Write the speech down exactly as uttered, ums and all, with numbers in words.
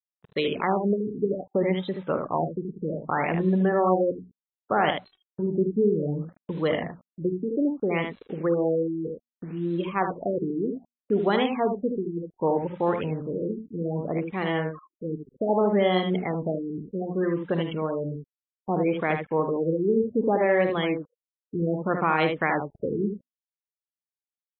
See, I only finished this book all to clarify. I'm in the middle of it, but we begin with the season of France where we have Eddie, who went ahead to the school before Andrew. You know, Eddie kind of settled in, and then Andrew was going to join Eddie's grad school. They were going to live together and, like, you know, provide grad space.